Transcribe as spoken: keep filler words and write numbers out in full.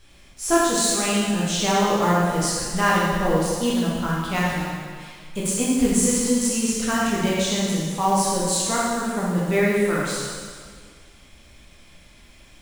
Such a strain and shallow artifice could not impose even upon Catherine. Its inconsistencies, contradictions, and falsehoods struck her from the very first.